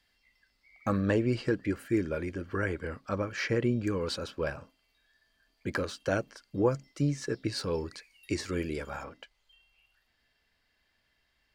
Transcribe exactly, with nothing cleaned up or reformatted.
and maybe help you feel a little braver about sharing yours as well, because that's what this episode is really about.